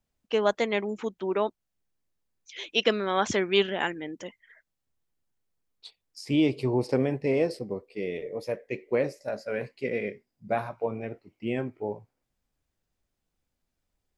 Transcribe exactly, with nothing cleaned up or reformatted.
que va a tener un futuro y que me va a servir realmente. Sí, es que justamente eso, porque, o sea, te cuesta, sabes que vas a poner tu tiempo,